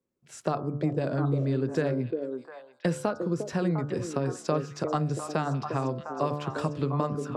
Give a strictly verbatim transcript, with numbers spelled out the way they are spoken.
that would be their only meal a day. As Satka was telling me this, I started to understand how, after a couple of months of